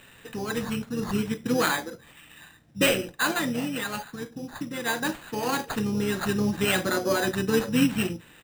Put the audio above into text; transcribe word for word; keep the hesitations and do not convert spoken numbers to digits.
inclusive para o agro. Bem, a Laninha ela foi considerada forte no mês de novembro agora de dois mil e vinte.